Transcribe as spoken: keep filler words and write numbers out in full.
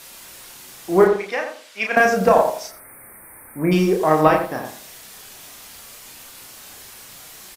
Where do we get? Even as adults, we are like that.